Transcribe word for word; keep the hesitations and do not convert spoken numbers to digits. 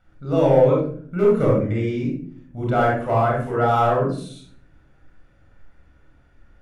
Lord, look on me. Would I cry for hours?